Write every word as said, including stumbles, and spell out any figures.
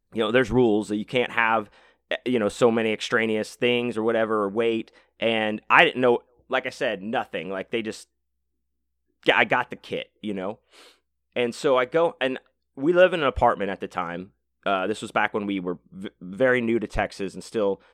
you know, there's rules that you can't have, you know, so many extraneous things or whatever, or weight. And I didn't know, like I said, nothing. Like they just, I got the kit, you know? And so I go, and we live in an apartment at the time. Uh, this was back when we were v- very new to Texas and still